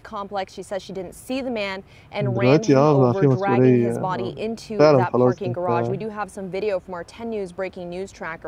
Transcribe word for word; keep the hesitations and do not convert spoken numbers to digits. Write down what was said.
complex. She says she didn't see the man and ran him over, dragging his body into that parking garage. We do have some video from our ten news breaking news tracker.